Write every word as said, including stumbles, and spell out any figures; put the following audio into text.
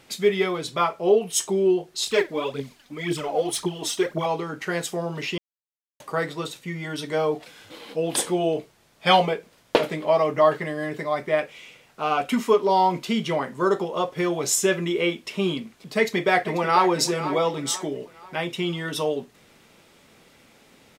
This video is about old school stick welding. I'm using an old school stick welder transformer machine. Craigslist a few years ago. Old school helmet, nothing auto darkening or anything like that. Uh, two foot long T-joint, vertical uphill with seventy eighteen. It takes me back to when I was in welding school, nineteen years old.